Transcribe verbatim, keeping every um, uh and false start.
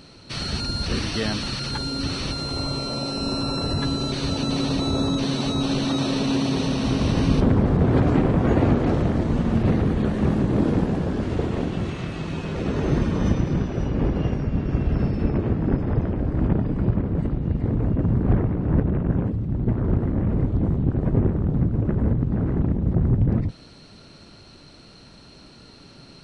Do it again.